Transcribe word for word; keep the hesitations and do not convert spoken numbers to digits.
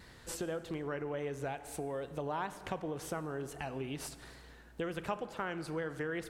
stood out to me right away is that for the last couple of summers, at least, there was a couple times where various